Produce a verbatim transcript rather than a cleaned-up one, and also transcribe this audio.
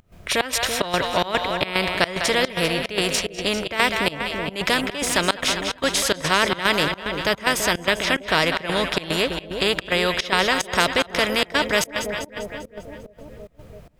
trust for art and cultural heritage intact ने निगम के समक्ष कुछ सुधार लाने तथा संरक्षण कार्यक्रमों के लिए एक प्रयोगशाला स्थापित करने का प्रस्ताव